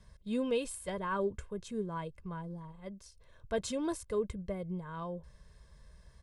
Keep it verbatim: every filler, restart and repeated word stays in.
You may set out what you like, my lads, but you must go to bed now.